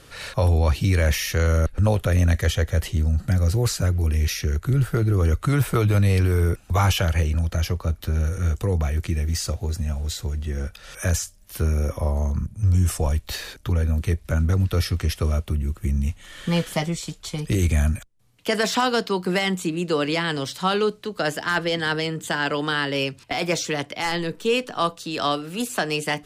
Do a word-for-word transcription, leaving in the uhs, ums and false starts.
ahova híres nótaénekeseket hívunk meg az országból és külföldről, vagy a külföldön élő vásárhelyi nótásokat próbáljuk ide visszahozni ahhoz, hogy ezt a műfajt tulajdonképpen bemutassuk és tovább tudjuk vinni. Népszerűsítsék. Igen. Kedves hallgatók, Venci Vidor Jánost hallottuk, az Ave Navenza Romale Egyesület elnökét, aki a visszanézett